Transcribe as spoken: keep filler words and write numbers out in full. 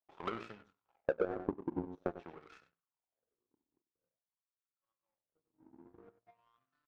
solutions adapted to the situation.